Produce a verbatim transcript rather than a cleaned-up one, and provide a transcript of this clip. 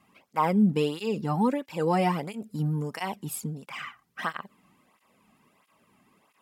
난 매일 영어를 배워야 하는 임무가 있습니다. 하.